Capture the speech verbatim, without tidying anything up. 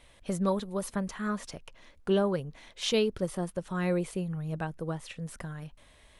His motive was fantastic, glowing, shapeless as the fiery scenery about the western sky.